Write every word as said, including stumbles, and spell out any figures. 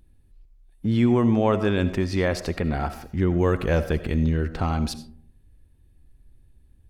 You were more than enthusiastic enough. Your work ethic and your times